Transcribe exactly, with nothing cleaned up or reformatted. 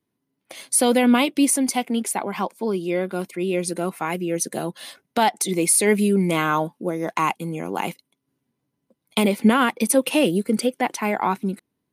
So there might be some techniques that were helpful a year ago, three years ago, five years ago, but do they serve you now where you're at in your life? And if not, it's okay. You can take that tire off and you